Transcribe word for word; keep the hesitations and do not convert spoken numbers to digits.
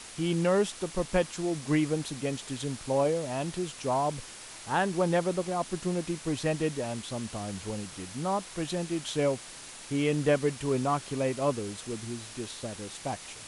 He nursed a perpetual grievance against his employer and his job, and whenever the opportunity presented, and sometimes when it did not present itself, he endeavored to inoculate others with his dissatisfaction.